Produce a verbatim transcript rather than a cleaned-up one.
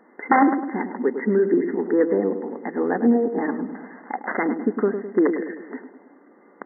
December tenth, which movies will be available at eleven a m at Santikos Theaters.